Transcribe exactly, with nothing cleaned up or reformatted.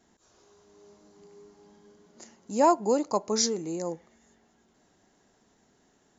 я горько пожалел